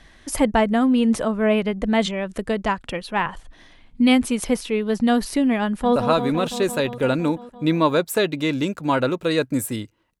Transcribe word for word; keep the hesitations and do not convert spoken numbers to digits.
This had by no means overrated the measure of the good doctor's wrath. Nancy's history was no sooner unfolded. ವಿಮರ್ಶೆ ಸೈಟ್ಗಳನ್ನು ನಿಮ್ಮ ವೆಬ್ಸೈಟ್ಗೆ link ಮಾಡಲು ಪ್ರಯತ್ನಿಸಿ.